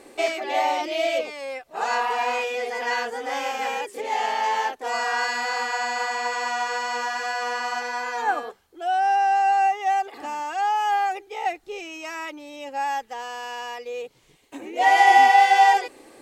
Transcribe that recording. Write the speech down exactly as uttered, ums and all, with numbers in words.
Ой, из разных цветов. Но дикие они гадали.